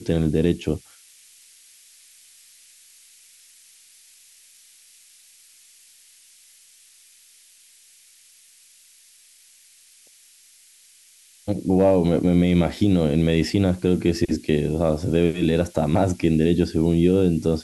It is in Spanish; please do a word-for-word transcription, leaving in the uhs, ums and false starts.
en el derecho. Wow, me, me- me imagino, en medicina creo que sí es que o sea, se debe leer hasta más que en derecho según yo, entonces